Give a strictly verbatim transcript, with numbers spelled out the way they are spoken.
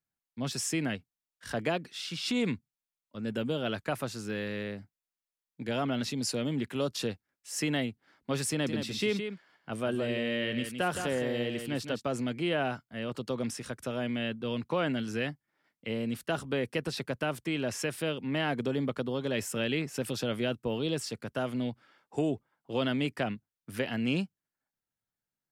משה סיני, חגג שישים. עוד נדבר על הכפה שזה גרם לאנשים מסוימים לקלוט שסיני, משה סיני בן שישים, אבל נפתח לפני שטלפז מגיע, אוטוטו גם שיחה קצרה עם דורון כהן על זה, נפתח בקטע שכתבתי לספר מאה הגדולים בכדורגל הישראלי, ספר של אביעד פורילס, שכתבנו הוא, רון עמיקם ואני,